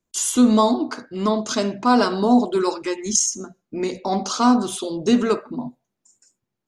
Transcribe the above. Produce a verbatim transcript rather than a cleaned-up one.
Ce manque n'entraîne pas la mort de l'organisme mais entrave son développement.